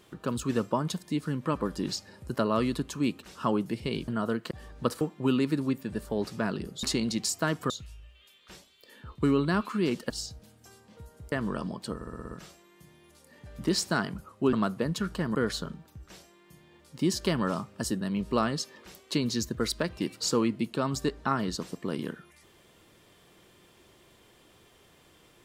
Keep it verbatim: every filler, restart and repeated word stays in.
It comes with a bunch of different properties that allow you to tweak how it behaves in other cases, but for we leave it with the default values. Change its type first. We will now create a camera motor. This time we'll use adventure camera person. This camera, as the name implies, changes the perspective so it becomes the eyes of the player.